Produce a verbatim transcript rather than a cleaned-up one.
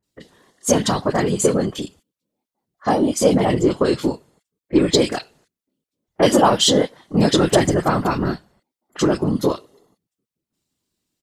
现场回答了一些问题，还有一些没来得及回复，比如这个 ：“S 老师，你有什么赚钱的方法吗？除了工作。”